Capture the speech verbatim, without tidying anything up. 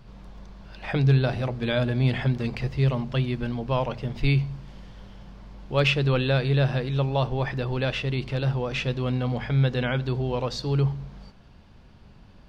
الحمد لله رب العالمين حمدا كثيرا طيبا مباركا فيه، وأشهد أن لا إله إلا الله وحده لا شريك له، وأشهد أن محمدا عبده ورسوله